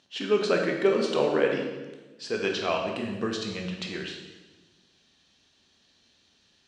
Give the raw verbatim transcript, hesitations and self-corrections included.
She looks like a ghost already, said the child, again bursting into tears.